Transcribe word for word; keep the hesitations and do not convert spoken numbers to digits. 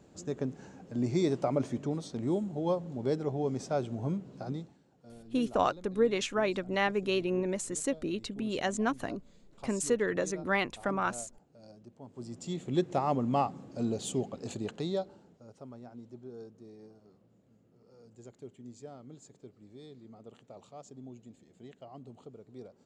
لكن اللي هي تتعمل في تونس اليوم هو مبادرة، هو مساج مهم يعني. He thought the British right of navigating the Mississippi to be as nothing, considered as a grant from us. للتعامل مع السوق الإفريقية ثم يعني des acteurs tunisiens من السيكتور بريفي اللي مع القطاع الخاص اللي موجودين في افريقيا عندهم خبره كبيره